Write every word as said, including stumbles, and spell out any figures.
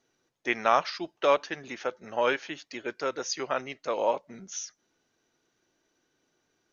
Den Nachschub dorthin lieferten häufig die Ritter des Johanniterordens.